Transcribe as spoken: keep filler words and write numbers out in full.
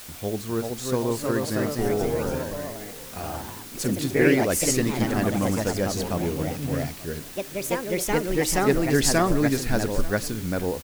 Holdsworth, Holdsworth solo, solo, for example, or uh, some just very like cynical kind of moments, I guess, is probably more accurate. Their sound really just has a progressive metal